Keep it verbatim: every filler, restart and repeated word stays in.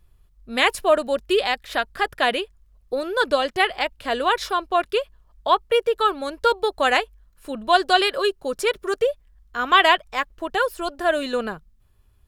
Match পরবর্তী এক সাক্ষাৎকারে অন্য দলটার এক খেলোয়াড় সম্পর্কে অপ্রীতিকর মন্তব্য করায় ফুটবল দলের ওই কোচের প্রতি আমার আর এক ফোঁটাও শ্রদ্ধা রইল না।